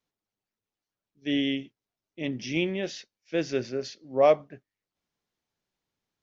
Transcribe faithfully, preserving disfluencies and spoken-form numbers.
The ingenious physicist rubbed